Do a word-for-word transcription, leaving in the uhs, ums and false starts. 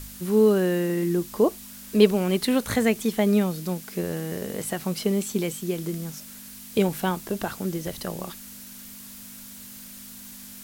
nouveaux euh, locaux. Mais bon, on est toujours très actifs à Nyons, donc euh, ça fonctionne aussi, la Cigale de Nyons. Et on fait un peu, par contre, des after-work.